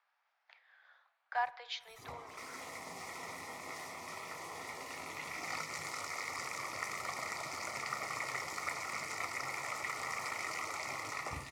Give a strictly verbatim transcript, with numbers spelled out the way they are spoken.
Карточный домик.